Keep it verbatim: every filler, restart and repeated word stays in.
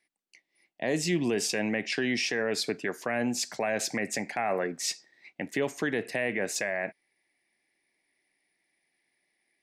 As you listen, make sure you share us with your friends, classmates, and colleagues, and feel free to tag us at